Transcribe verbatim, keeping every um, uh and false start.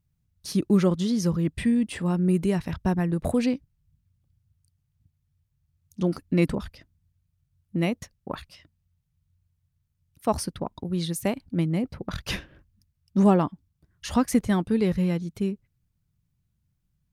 qui aujourd'hui, ils auraient pu, tu vois, m'aider à faire pas mal de projets. Donc, network. Network. Force-toi. Oui, je sais, mais network. Voilà. Je crois que c'était un peu les réalités